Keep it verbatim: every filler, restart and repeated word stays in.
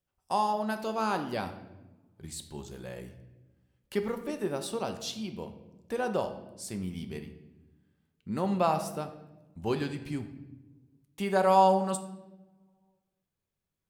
Ho una tovaglia, rispose lei, che provvede da sola al cibo. Te la do se mi liberi. Non basta, voglio di più. Ti darò uno...